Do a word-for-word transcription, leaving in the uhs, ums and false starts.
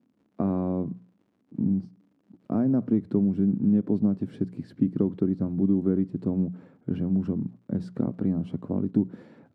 A aj napriek tomu, že nepoznáte všetkých speakerov, ktorí tam budú, veríte tomu, že mužom es ká prináša kvalitu.